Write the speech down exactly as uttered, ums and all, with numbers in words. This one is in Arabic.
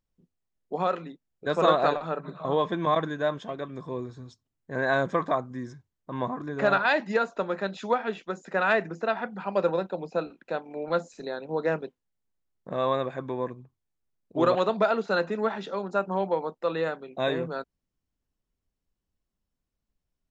وهارلي، يا اتفرجت على اسطى هارلي. هو فيلم هارلي ده مش عجبني خالص يا اسطى، يعني انا اتفرجت على الديزل، اما هارلي كان ده. عادي يا اسطى، ما كانش وحش بس كان عادي، بس انا بحب محمد رمضان كمسل... كممثل يعني، هو جامد. اه وانا بحبه برضه. وبح... ورمضان بقى له سنتين وحش قوي من ساعه ما هو بقى بطل يعمل، فاهم ايوه. يعني.